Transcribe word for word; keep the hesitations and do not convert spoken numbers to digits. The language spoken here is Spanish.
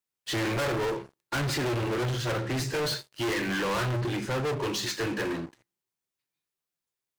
Sin embargo, han sido numerosos artistas quien lo han utilizado consistentemente.